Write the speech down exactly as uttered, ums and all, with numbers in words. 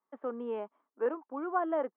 சொன்னியே வெறும் புழுவால இருக்கு.